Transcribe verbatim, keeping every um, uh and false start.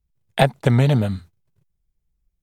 At the minimum.